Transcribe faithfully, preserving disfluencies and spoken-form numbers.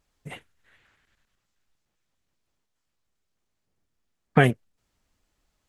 ね。はい。